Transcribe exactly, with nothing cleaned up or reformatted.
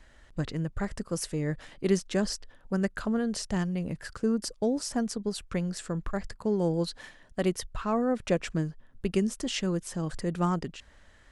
But in the practical sphere, it is just when the common understanding excludes all sensible springs from practical laws that its power of judgment begins to show itself to advantage.